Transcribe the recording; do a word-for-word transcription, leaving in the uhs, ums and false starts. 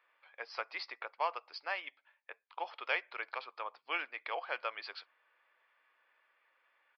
et statistikat vaadates näib, et kohtutäiturid kasutavad võlgnike ohjeldamiseks